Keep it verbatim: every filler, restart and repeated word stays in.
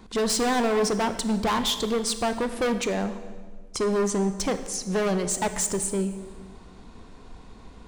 Josiana was about to be dashed against Barkilphedro, to his intense, villainous ecstasy.